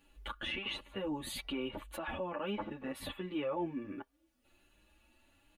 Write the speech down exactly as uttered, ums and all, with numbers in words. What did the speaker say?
Taqcict tahuskayt d taḥuṛit d asfel iɛum.